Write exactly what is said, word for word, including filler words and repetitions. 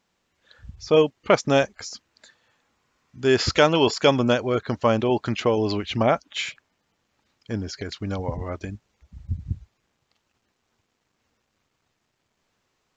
So press next. The scanner will scan the network and find all controllers which match. In this case, we know what we're adding.